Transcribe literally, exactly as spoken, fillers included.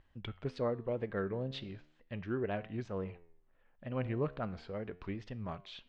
He took the sword by the girdle and sheath, and drew it out easily. And when he looked on the sword, it pleased him much.